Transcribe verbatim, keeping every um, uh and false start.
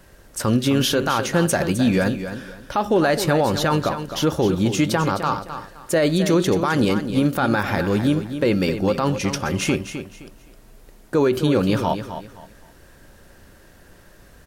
曾经是大圈仔的一员，他后来前往香港，之后移居加拿大，在一九九八年因贩卖海洛因被美国当局传讯。各位听友你好，